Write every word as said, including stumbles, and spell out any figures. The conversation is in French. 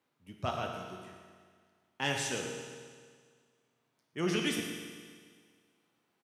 du paradis de Dieu. Un seul. Et aujourd'hui, c'est